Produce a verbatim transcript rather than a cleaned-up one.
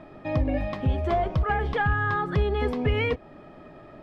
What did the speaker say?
He takes pleasure in his people.